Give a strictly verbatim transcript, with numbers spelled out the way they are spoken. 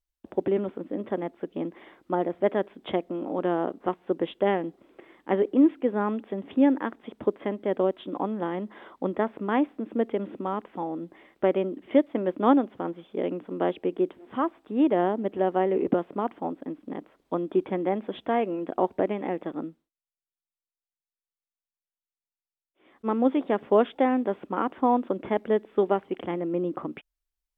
problemlos ins Internet zu gehen, mal das Wetter zu checken oder was zu bestellen. Also insgesamt sind vierundachtzig Prozent der Deutschen online und das meistens mit dem Smartphone. Bei den vierzehn- bis neunundzwanzigjährigen zum Beispiel geht fast jeder mittlerweile über Smartphones ins Netz. Und die Tendenz ist steigend, auch bei den Älteren. Man muss sich ja vorstellen, dass Smartphones und Tablets sowas wie kleine Minicomputer